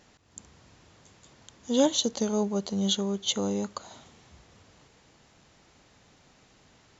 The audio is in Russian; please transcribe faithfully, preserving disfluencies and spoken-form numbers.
жаль что ты робот а не живой человек